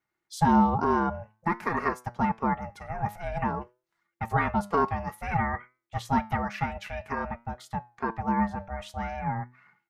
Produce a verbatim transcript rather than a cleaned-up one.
So um, that kind of has to play a part into it. If, you know, if Rambo's popular in the theater, just like there were Shang-Chi comic books to popularize on Bruce Lee, or